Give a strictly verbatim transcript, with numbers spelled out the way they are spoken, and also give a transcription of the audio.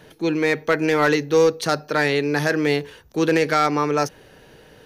school में पढ़ने वाली दो छात्राएं नहर में कूदने का मामला